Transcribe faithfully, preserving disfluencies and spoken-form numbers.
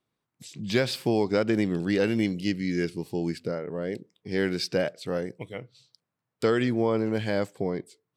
just for, because I didn't even read, I didn't even give you this before we started, right? Here are the stats, right? Okay. thirty-one and a half points,